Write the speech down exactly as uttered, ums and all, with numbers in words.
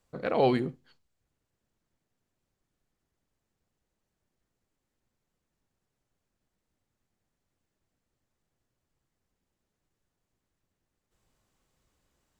Era obvio.